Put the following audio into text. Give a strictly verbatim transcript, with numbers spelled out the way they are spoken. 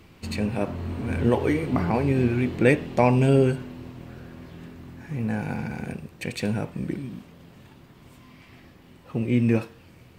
Trường hợp lỗi báo như replace toner hay là cho trường hợp bị không in được